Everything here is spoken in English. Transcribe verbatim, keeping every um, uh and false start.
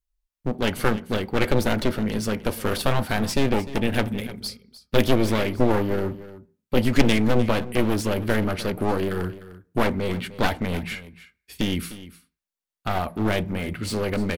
like for like what it comes down to for me is like the first Final Fantasy, they, they didn't have names. Like it was like warrior, like you could name them, but it was like very much like warrior, white mage, black mage, thief, uh, red mage, which is like a